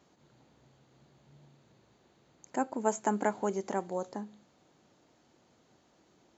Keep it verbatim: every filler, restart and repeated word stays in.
как у вас там проходит работа